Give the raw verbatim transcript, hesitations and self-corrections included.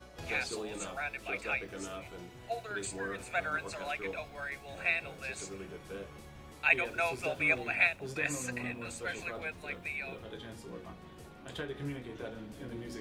Castles surrounded by titans. Older, experienced veterans are like, don't worry, we'll handle this. Really good fit. I don't know if they'll be able to handle this, and especially with like the. Uh, I had a chance to work on. I tried to communicate that in, in the music.